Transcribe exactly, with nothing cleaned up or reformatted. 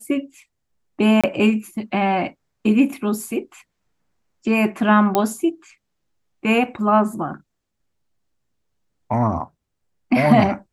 B. Erit, e, eritrosit, C. Trombosit, D. Plazma. Aa, o ne?